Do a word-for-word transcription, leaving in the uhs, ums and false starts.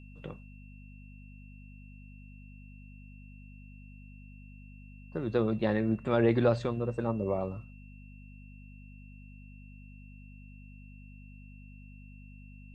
Tabii tabii, yani büyük ihtimal regülasyonlara falan da bağlı.